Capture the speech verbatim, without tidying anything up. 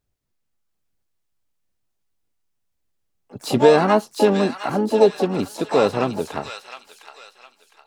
집에 하나쯤은 한두 개쯤은 있을 거예요, 사람들 다.